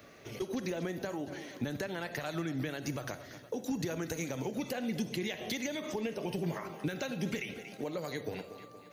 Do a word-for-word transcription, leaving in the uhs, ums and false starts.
o ku digamentaro nantanga na karalo ni mbena dibaka o ku digamenta kinga o ku tani du keria keria me konenta ko to kuma nantani du peri wallahi ke kono